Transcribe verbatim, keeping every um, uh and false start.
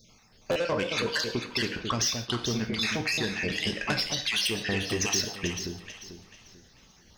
Alors, il faut retrouver le principe autonome fonctionnel et institutionnel des entreprises.